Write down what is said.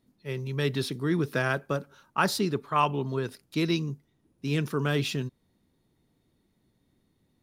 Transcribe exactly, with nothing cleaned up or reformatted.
and you may disagree with that, but I see the problem with getting the information